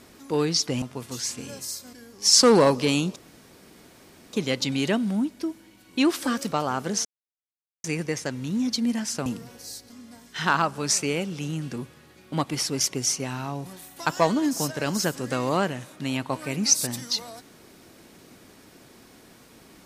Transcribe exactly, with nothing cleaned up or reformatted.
Pois bem, por você. Sou alguém que lhe admira muito e o fato de palavras fazer dessa minha admiração. Ah, você é lindo, uma pessoa especial, a qual não encontramos a toda hora, nem a qualquer instante.